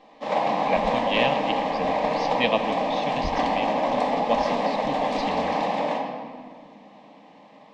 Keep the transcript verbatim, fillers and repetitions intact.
La première est que vous avez considérablement surestimé le taux de croissance potentiel.